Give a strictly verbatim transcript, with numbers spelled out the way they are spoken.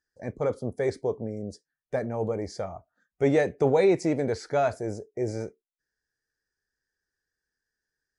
and put up some Facebook memes that nobody saw. But yet the way it's even discussed is is